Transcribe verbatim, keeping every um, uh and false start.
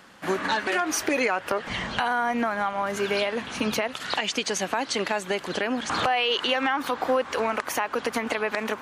Altfel am speriat-o. Uh, nu, nu am auzit de el, sincer. Ai ști ce o să faci în caz de cutremur? Păi, eu mi-am făcut un rucsac cu tot ce-mi trebuie pentru